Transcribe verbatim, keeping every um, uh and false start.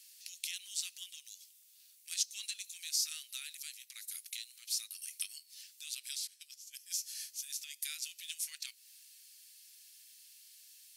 porque nos abandonou. Mas quando ele começar a andar, ele vai vir para cá, porque ele não vai precisar da mãe, tá bom? Deus abençoe vocês. Vocês estão em casa, eu vou pedir um forte abraço.